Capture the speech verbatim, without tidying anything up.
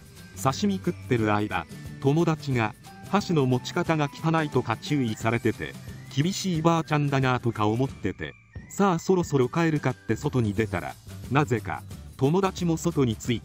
刺身食ってる間、友達が箸の持ち方が汚いとか注意されてて、厳しいばあちゃんだなとか思ってて、さあそろそろ帰るかって外に出たら、なぜか友達も外に着いて